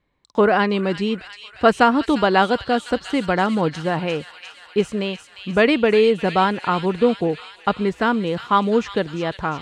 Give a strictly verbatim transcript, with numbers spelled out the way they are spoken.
قرآن مجید فصاحت و بلاغت کا سب سے بڑا معجزہ ہے، اس نے بڑے بڑے زبان آوردوں کو اپنے سامنے خاموش کر دیا تھا۔